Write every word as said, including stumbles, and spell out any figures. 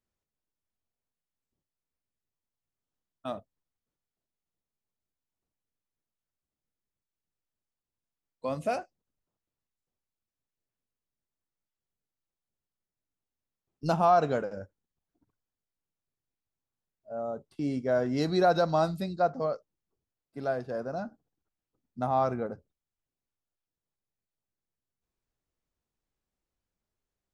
हाँ। कौन सा? नाहरगढ़ है। अ, ठीक है, ये भी राजा मानसिंह का थोड़ा किला है शायद, है ना? नाहरगढ़।